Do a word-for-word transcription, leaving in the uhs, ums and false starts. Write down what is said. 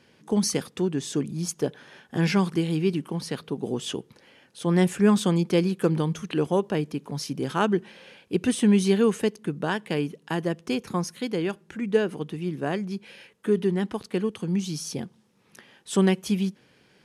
concerto de soliste, un genre dérivé du concerto grosso. Son influence en Italie comme dans toute l'Europe a été considérable et peut se mesurer au fait que Bach a adapté et transcrit d'ailleurs plus d'œuvres de Vivaldi que de n'importe quel autre musicien. Son activité